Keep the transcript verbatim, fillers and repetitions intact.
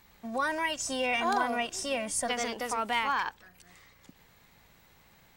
One right here and oh. one right here, so doesn't, that it doesn't fall back. Flap.